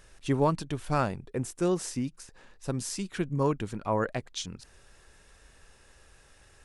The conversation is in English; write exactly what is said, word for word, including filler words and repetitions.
She wanted to find, and still seeks, some secret motive in our actions.